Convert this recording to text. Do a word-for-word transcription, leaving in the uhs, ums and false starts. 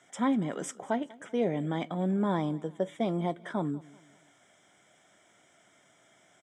time it was quite clear in my own mind that the thing had come